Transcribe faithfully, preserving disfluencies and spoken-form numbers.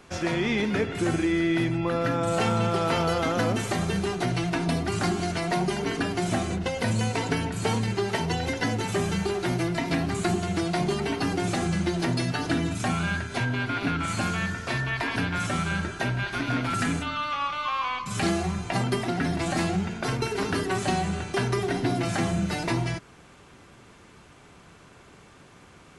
زين كريمة